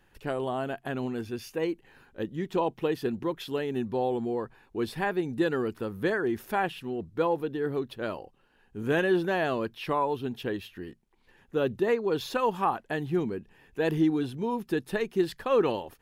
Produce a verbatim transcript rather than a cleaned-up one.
Carolina, and on his estate at Utah Place and Brooks Lane in Baltimore, was having dinner at the very fashionable Belvedere Hotel, then as now at Charles and Chase Street. The day was so hot and humid that he was moved to take his coat off